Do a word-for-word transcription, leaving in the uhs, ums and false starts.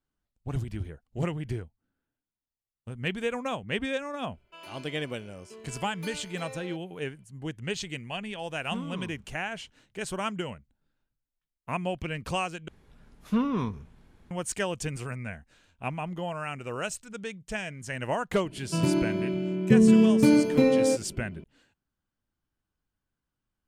What do we do here? What do we do? Maybe they don't know. Maybe they don't know. I don't think anybody knows. Because if I'm Michigan, I'll tell you, if it's with Michigan money, all that unlimited hmm. cash, guess what I'm doing? I'm opening closet. Hmm. What skeletons are in there? I'm, I'm going around to the rest of the Big Ten saying, if our coach is suspended, guess who else's coach is suspended?